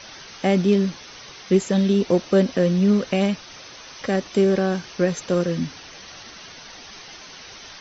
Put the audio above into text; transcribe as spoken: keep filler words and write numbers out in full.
Adil recently opened a new Air Karthira restaurant.